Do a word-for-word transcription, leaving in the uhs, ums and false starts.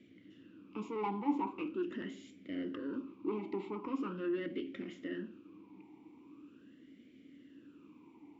As the numbers of active clusters go, we have to focus on the real big cluster.